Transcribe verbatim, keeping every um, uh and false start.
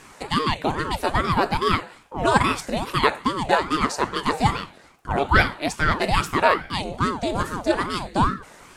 El condicional lo tenía. No restringe la actividad de las aplicaciones, por lo cual esta batería estará en continuo funcionamiento